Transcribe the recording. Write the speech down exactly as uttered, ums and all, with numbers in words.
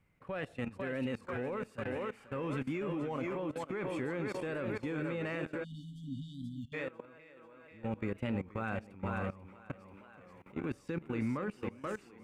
questions during this course. Those of you who want to quote scripture instead of giving me an answer, you won't be attending class tomorrow. It was simply mercy.